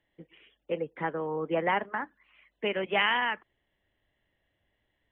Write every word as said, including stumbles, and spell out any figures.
el estado de alarma, pero ya